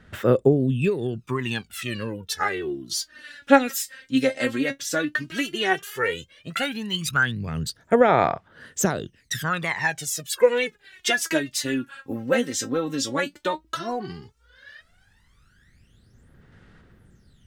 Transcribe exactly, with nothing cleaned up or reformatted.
for all your brilliant funeral tales. Plus, you get every episode completely ad-free, including these main ones. Hurrah! So, to find out how to subscribe, just go to where there's a will there's a wake dot com.